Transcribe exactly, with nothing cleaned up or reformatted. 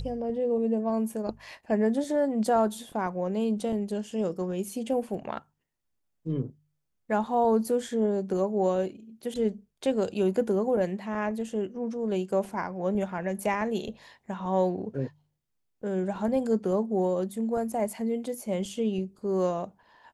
天呐，这个我有点忘记了。反正就是你知道，就是法国那一阵就是有个维希政府嘛，嗯然后就是德国，就是这个有一个德国人，他就是入住了一个法国女孩儿的家里，然后，对，呃，然后那个德国军官在参军之前是一个，